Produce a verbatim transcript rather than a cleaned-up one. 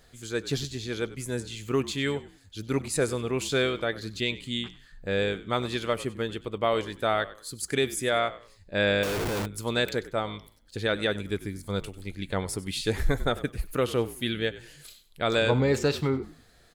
że cieszycie się, że biznes dziś wrócił, że drugi sezon ruszył, także dzięki. Mam nadzieję, że wam się będzie podobało, jeżeli tak, subskrypcja, ten dzwoneczek tam, chociaż ja, ja nigdy tych dzwoneczków nie klikam osobiście, nawet jak proszę w filmie, ale... Bo my jesteśmy